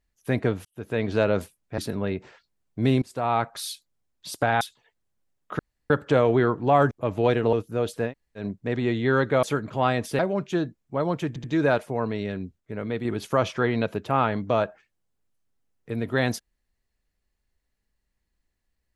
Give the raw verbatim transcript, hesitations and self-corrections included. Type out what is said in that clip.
Think of the things that have recently, meme stocks, SPACs, crypto. We were large avoided all of those things. And maybe a year ago, certain clients say, "Why won't you? Why won't you do that for me?" And you know, maybe it was frustrating at the time, but in the grand